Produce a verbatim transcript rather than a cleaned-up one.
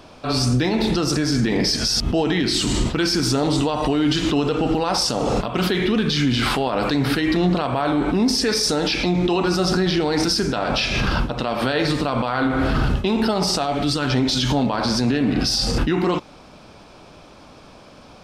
dentro das residências. Por isso, precisamos do apoio de toda a população. A Prefeitura de Juiz de Fora tem feito um trabalho incessante em todas as regiões da cidade, através do trabalho incansável dos agentes de combate às endemias. E o programa